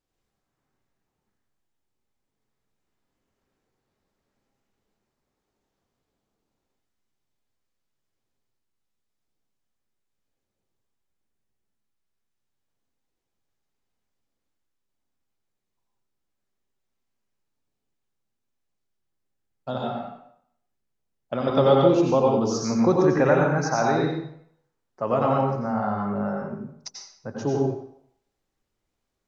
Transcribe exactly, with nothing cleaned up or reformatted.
انا انا ما تابعتوش برضه، بس من كتر كلام الناس عليه. طب انا قلت ما ما, ما تشوف.